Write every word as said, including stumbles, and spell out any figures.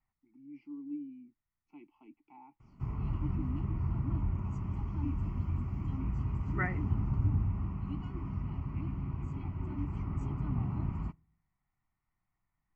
leisurely type hike paths, which is nice. Right.